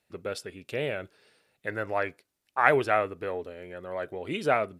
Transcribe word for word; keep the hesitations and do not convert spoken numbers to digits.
the best that he can. And then like I was out of the building and they're like, well, he's out of the